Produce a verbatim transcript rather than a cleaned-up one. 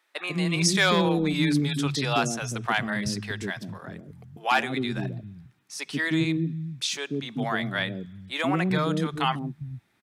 I mean, in Istio, we use mutual T L S as the primary secure transport, right? Why do we do that? Security should be boring, right? You don't want to go to a conference